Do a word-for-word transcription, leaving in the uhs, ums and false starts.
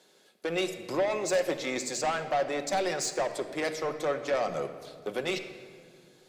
Beneath bronze effigies designed by the Italian sculptor Pietro Torrigiano, the Venetian